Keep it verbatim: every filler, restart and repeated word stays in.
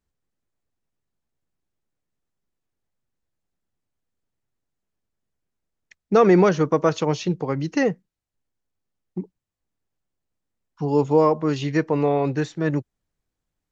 Non, mais moi, je veux pas partir en Chine pour habiter. Pour voir, bah, j'y vais pendant deux semaines. Ou...